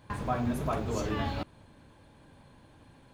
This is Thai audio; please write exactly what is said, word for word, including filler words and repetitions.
สบายเนื้อสบายตัวเลยนะครับ